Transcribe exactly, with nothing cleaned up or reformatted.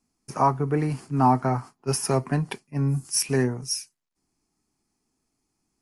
He is arguably Naga, the serpent in Slayers.